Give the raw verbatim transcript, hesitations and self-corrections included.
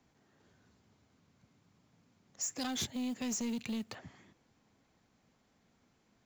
страшные игры девять лет